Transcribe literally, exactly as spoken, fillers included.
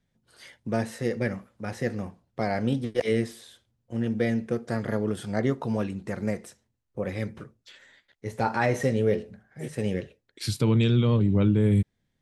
Va a ser, bueno, va a ser no. Para mí ya es un invento tan revolucionario como el Internet, por ejemplo. Está a ese nivel, a ese nivel. Se está poniendo igual de